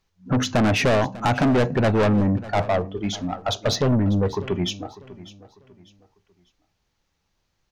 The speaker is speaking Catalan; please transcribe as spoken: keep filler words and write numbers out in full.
No obstant això, ha canviat gradualment cap al turisme, especialment l'ecoturisme.